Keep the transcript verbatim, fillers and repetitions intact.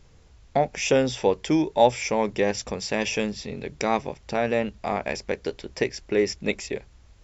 auctions for two offshore gas concessions in the Gulf of Thailand are expected to takes place next year